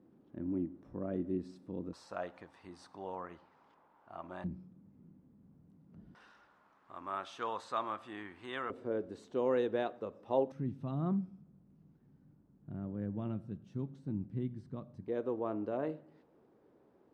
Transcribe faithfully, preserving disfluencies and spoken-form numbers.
And we pray this for the sake of his glory. Amen. I'm uh, sure some of you here have heard the story about the poultry farm, uh, where one of the chooks and pigs got together one day